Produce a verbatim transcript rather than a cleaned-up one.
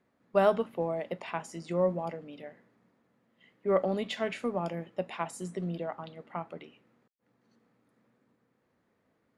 well before it passes your water meter. You are only charged for water that passes the meter on your property.